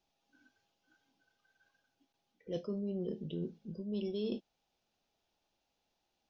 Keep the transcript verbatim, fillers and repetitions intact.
La commune de Goumélé